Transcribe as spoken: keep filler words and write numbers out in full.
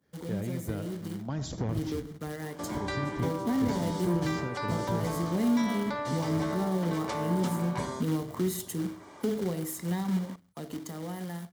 que ainda mais forte. Upande wa juu, wakazi wengi wa mgao wa ardhi ni Wakristo, huku Waislamu wakitawala